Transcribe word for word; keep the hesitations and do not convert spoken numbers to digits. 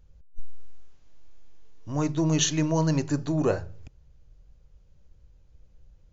мой думаешь лимонами ты дура